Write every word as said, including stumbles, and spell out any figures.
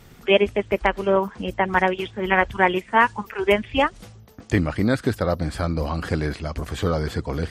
ver este espectáculo eh, tan maravilloso de la naturaleza con prudencia. ¿Te imaginas que estará pensando Ángeles, la profesora de ese colegio,